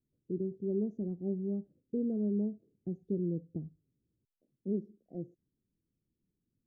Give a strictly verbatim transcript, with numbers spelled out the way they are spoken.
Et donc finalement, ça la renvoie énormément à ce qu'elle n'est pas. Oui, elle